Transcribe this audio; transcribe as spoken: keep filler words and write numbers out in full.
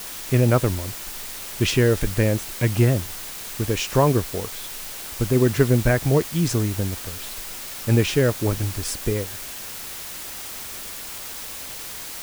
In another month, the sheriff advanced again with a stronger force, but they were driven back more easily than the first, and the sheriff was in despair.